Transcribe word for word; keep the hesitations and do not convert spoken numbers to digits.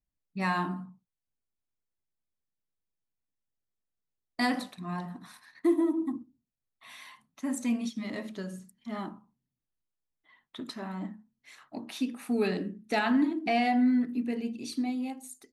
Ja, äh, total. Das denke ich mir öfters. Ja, total. Okay, cool. Dann ähm, überlege ich mir jetzt